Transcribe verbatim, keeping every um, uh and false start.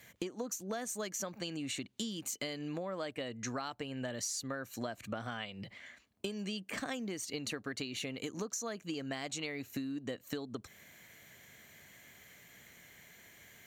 It looks less like something you should eat and more like a dropping that a Smurf left behind. In the kindest interpretation, it looks like the imaginary food that filled the